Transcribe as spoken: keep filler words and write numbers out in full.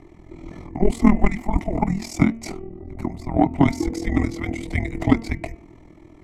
I'm also ready for a little reset. It comes to the right place, sixty minutes of interesting, eclectic